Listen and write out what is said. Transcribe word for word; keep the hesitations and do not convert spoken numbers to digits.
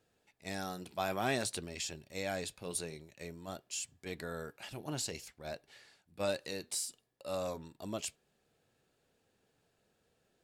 And by my estimation, A I is posing a much bigger, I don't want to say threat, but it's um, a much